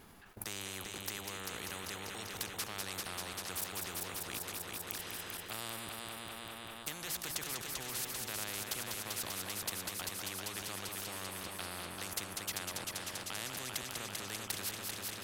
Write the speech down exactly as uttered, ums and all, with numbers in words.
they they were you know they were open to trialing out the four-day work week. Um, in this particular post that I came across on LinkedIn at the World Economic Forum uh, LinkedIn channel, I am going to put up the link to this